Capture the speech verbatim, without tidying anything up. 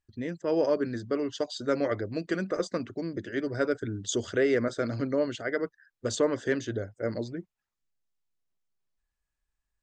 اتنين فهو اه بالنسبة له الشخص ده معجب. ممكن انت اصلا تكون بتعيده بهدف السخرية مثلا او ان هو مش عجبك، بس هو ما فهمش ده. فاهم قصدي؟